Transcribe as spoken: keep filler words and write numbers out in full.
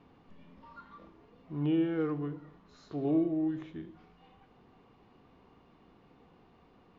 нервы слухи